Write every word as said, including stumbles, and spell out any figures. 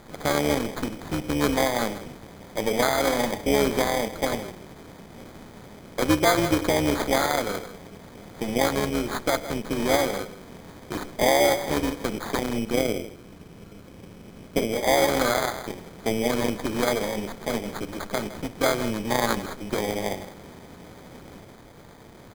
Turn to keeping your mind of a ladder on a horizontal plane. Everybody that's on this ladder, from one end of the spectrum to the other, is all headed for the same goal. So we're all interacting from one end to the other on this plane, so just kind of keep that in your mind as we go along.